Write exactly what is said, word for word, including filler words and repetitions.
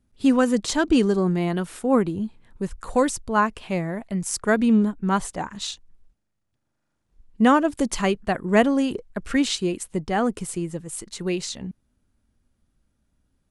He was a chubby little man of forty, with coarse black hair and scrubby m- mustache. Not of the type that readily appreciates the delicacies of a situation.